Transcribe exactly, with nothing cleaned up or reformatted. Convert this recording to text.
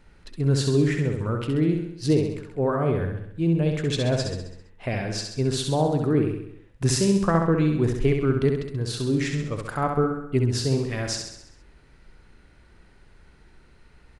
in a solution of mercury, zinc, or iron in nitrous acid has, in a small degree, the same property with paper dipped in a solution of copper in the same acid.